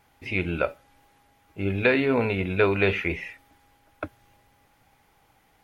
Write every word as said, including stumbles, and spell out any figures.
Yella yiwen yella ulac-it.